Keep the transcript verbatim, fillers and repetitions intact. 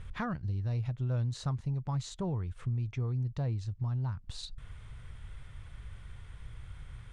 Apparently they had learned something of my story from me during the days of my lapse.